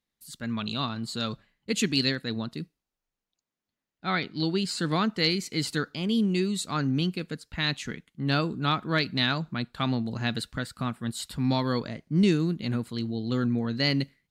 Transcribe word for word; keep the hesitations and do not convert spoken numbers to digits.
to spend money on, so it should be there if they want to. All right, Luis Cervantes, is there any news on Minkah Fitzpatrick? No, not right now. Mike Tomlin will have his press conference tomorrow at noon, and hopefully we'll learn more then